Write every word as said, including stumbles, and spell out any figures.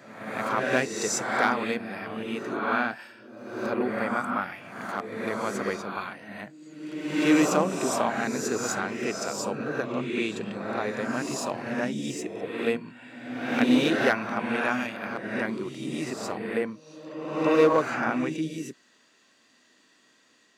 นะครับได้เจ็ดสิบเก้าเล่มแล้วนี่ถือว่าทะลุไปมากมายนะครับเรียกว่าสบายๆนะฮะที่รีซอล หนึ่งจุดสอง อ่านหนังสือภาษาอังกฤษสะสมตั้งแต่ต้นปีจนถึงปลายไตรมาสที่สองได้ยี่สิบหกเล่มอันนี้ยังทำไม่ได้นะครับยังอยู่ที่ยี่สิบสองเล่มต้องเรียกว่าค้างไว้ที่ยี่สิบ